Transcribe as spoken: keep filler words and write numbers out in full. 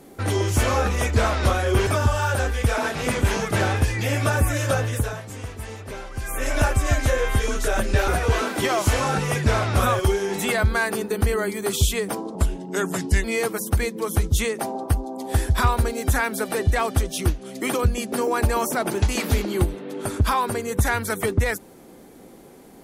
Man in the mirror, you the shit. Everything you ever spit was legit. How many times have they doubted you? You don't need no one else, I believe in you. How many times have your death